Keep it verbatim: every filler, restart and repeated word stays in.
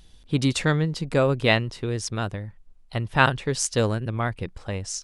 He determined to go again to his mother, and found her still in the marketplace.